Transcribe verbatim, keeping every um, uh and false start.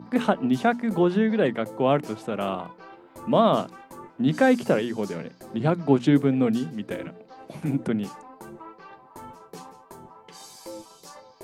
にひゃくごじゅうぐらい学校あるとしたら、まあにかい来たらいい方だよね。にひゃくごじゅうぶんのにみたいな。本当に